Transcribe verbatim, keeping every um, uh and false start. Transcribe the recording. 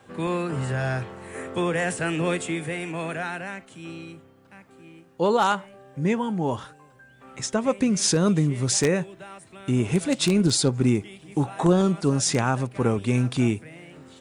Coisa, por essa noite vem morar aqui, aqui. Olá, meu amor. Estava pensando em você e refletindo sobre o quanto ansiava por alguém que